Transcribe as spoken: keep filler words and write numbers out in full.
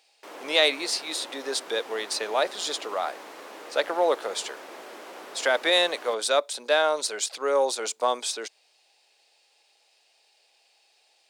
In the eighties, he used to do this bit where he'd say, life is just a ride. It's like a roller coaster. Strap in, it goes ups and downs, there's thrills, there's bumps, there's